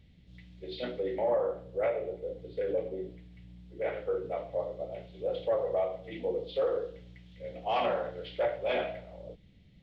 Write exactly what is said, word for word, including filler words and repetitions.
is simply more, rather than to, to say, look, we, we've had a heard enough talk about that. So let's talk about the people that serve and honor and respect them.